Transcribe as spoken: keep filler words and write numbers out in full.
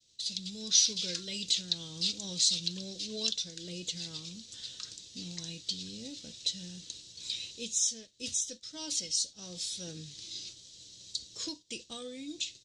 some more sugar later on, or some more water later on. No idea, but uh, it's uh, it's the process of um, cook the orange